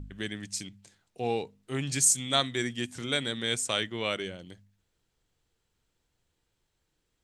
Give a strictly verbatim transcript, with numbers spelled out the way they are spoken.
benim için. O öncesinden beri getirilen emeğe saygı var yani.